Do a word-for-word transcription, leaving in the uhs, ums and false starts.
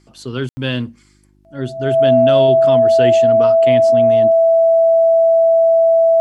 So there's been there's there's been no conversation about canceling the